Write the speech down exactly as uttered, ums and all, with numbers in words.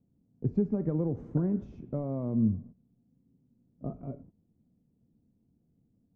It's just like a little French, um, uh, uh,